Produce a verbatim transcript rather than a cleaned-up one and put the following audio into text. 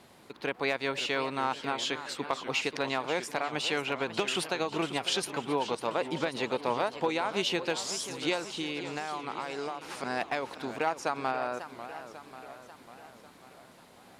które pojawią się na naszych słupach oświetleniowych. Staramy się, żeby do szóstego grudnia wszystko było gotowe i będzie gotowe. Pojawi się też wielki neon I love Ełk tu wracam.